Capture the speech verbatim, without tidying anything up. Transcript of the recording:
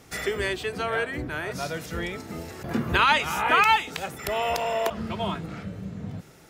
Two mansions already, yeah. Nice. Another dream. Nice, nice, nice! Let's go! Come on.